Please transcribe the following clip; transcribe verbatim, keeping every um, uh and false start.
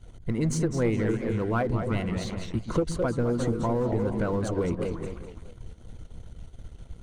An instant later, and the light had vanished, eclipsed by those who followed in the fellow's wake.